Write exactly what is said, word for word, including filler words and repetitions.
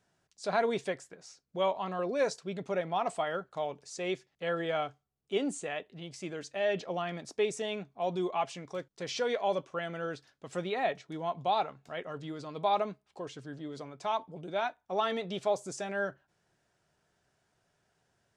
So how do we fix this? Well, on our list, we can put a modifier called safe area inset, and you can see there's edge, alignment, spacing. I'll do option click to show you all the parameters, but for the edge, we want bottom, right? Our view is on the bottom. Of course, if your view is on the top, we'll do that. Alignment defaults to center.